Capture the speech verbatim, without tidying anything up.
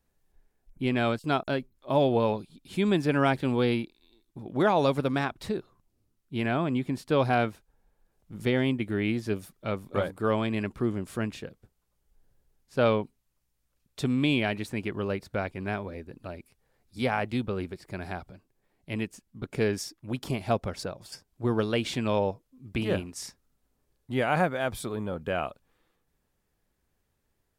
You know, it's not like, oh, well, humans interact in a way, we're all over the map too, you know, and you can still have varying degrees of, of, right. of growing and improving friendship. So to me, I just think it relates back in that way that like, yeah, I do believe it's gonna happen. And it's because we can't help ourselves. We're relational beings. Yeah, yeah I have absolutely no doubt.